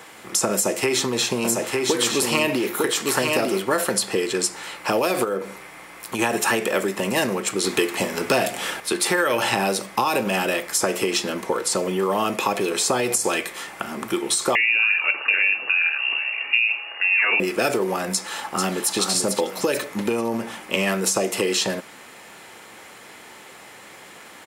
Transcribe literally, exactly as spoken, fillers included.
a citation machine, a citation which machine, was handy. It which was handy. out those reference pages. However, you had to type everything in, which was a big pain in the butt. Zotero has automatic citation import. So when you're on popular sites like um, Google Scholar, the other ones, um, it's just a simple click, boom, and the citation